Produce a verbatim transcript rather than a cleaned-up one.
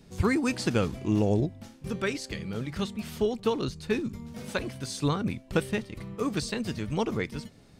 Three weeks ago, lol. The base game only cost me four dollars too. Thank the slimy, pathetic, oversensitive moderators.